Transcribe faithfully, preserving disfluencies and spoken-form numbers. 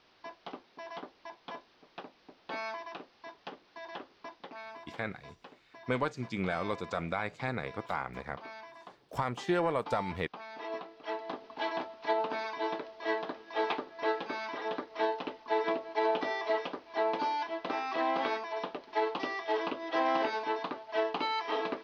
แค่ไหนไม่ว่าจริงๆแล้วเราจะจำได้แค่ไหนก็ตามนะครับความเชื่อว่าเราจำเหตุ